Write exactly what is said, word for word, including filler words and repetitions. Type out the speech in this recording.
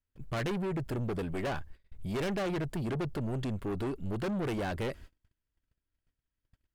படைவீடு திரும்புதல் விழா இரண்டாயிரத்து இருபத்து மூன்றின் போது முதன்முறையாக